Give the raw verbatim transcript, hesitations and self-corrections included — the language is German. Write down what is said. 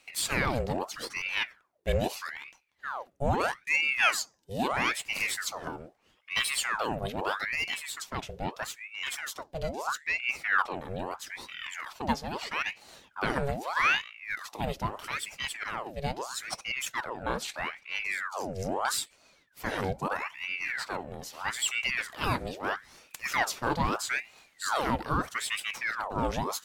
Damit bin ich, ohne das jemals gelesen zu haben. Es ist schon irgendwo überall, dass es das falsche Bild, das Jesus doch bitte dieses Bild nicht hört und an Jura zu Jesus. Ich finde das wirklich schade. Aber haben wir streibe ich damit, weiß ich nicht genau, wie der das System ist, mit dem Maßstab Jesus verhalten. Das weiß ich nicht, das ärgert mich mal. Ich als Vater jetzt sehe halt auch, dass ich natürlich eine Branche ist,